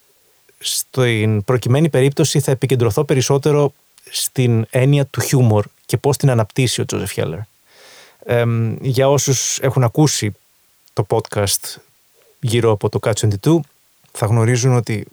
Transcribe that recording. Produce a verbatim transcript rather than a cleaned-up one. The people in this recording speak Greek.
Στην προκειμένη περίπτωση θα επικεντρωθώ περισσότερο στην έννοια του χιούμορ και πώς την αναπτύσσει ο Τζόζεφ Χέλλερ. Ε, για όσους έχουν ακούσει το podcast γύρω από το Catch τwenty two, θα γνωρίζουν ότι